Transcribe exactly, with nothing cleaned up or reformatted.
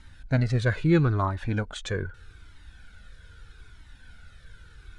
then it is a human life he looks to.